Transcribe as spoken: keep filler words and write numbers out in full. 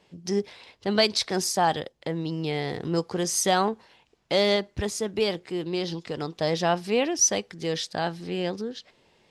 de também descansar a minha, o meu coração, eh, para saber que mesmo que eu não esteja a ver, eu sei que Deus está a vê-los